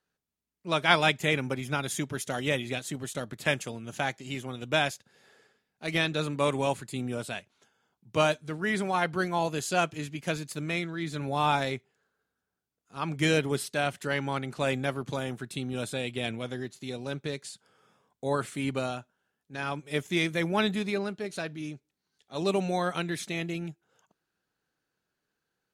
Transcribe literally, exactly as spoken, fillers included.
look, I like Tatum, but he's not a superstar yet. He's got superstar potential, and the fact that he's one of the best, again, doesn't bode well for Team U S A. But the reason why I bring all this up is because it's the main reason why I'm good with Steph, Draymond, and Klay never playing for Team U S A again, whether it's the Olympics or FIBA. Now, if they, they want to do the Olympics, I'd be a little more understanding